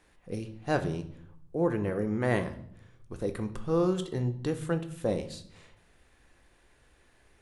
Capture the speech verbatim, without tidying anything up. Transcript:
A heavy, ordinary man, with a composed, indifferent face,